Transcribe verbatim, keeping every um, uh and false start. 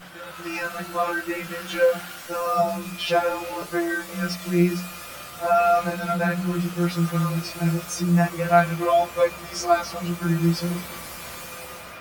The modern day ninja, um, Shadow Warfare, yes please. Um, and then I'm back towards the first one, I haven't seen that yet either, but all like these last ones are pretty recent.